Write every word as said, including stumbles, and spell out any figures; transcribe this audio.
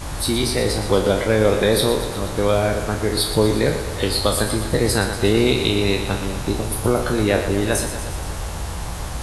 Sí, se desenvuelve alrededor de eso, no te voy a dar mayor spoiler, es bastante interesante, eh, también digamos por la calidad de las